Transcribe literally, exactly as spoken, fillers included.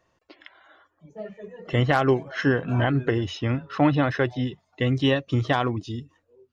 天下路是南北行双向设计连接平下路基。